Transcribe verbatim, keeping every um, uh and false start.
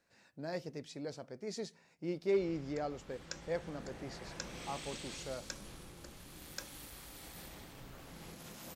να έχετε υψηλές απαιτήσεις, ή και οι ίδιοι άλλωστε έχουν απαιτήσεις από τους